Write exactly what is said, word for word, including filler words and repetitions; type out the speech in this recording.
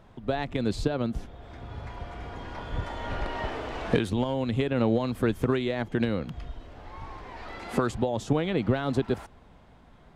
Back in the seventh. His lone hit in a one for three afternoon. First ball swinging, he grounds it to